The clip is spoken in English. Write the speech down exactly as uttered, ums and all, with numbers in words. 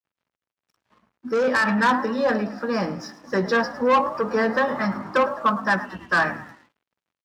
They are not really friends, they just work together and talk from time to time.